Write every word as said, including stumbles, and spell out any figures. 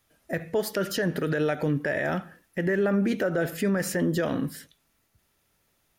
È posta al centro della contea ed è lambita dal fiume Saint Johns.